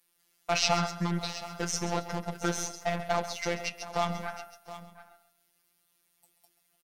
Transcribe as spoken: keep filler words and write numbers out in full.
A shaftsman is what covers and outstretched tongue.